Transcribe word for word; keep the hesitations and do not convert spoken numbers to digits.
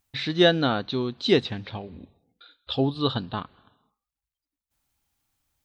时间呢就借钱炒股，投资很大。